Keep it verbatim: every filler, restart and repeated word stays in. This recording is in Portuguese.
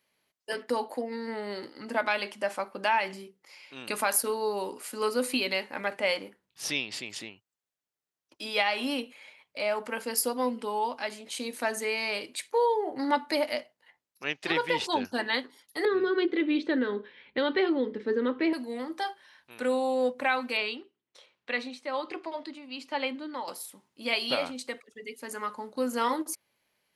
Eu tô com um um trabalho aqui da faculdade, que eu Hum. faço filosofia, né, a matéria. Sim, sim, sim. E aí, eh, o professor mandou a gente fazer, tipo, uma per eh, Uma é uma entrevista? pergunta, né. Não, não Hum. é uma entrevista não, é uma pergunta, fazer uma pergunta para Hum. o pra alguém, pra gente ter outro ponto de vista além do nosso. E aí a Tá. gente depois vai ter que fazer uma conclusão